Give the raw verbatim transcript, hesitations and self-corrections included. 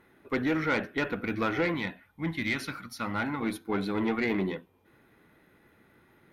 поддержать это предложение в интересах рационального использования времени.